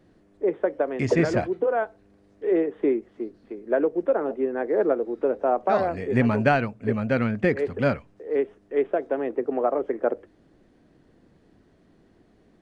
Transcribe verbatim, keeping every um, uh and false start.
Exactamente. ¿Es esa? La locutora, eh, sí, sí, sí. La locutora no tiene nada que ver, la locutora estaba paga. No, le, le mandaron, le mandaron el texto, es, claro. Es, exactamente, como agarrarse el cartel.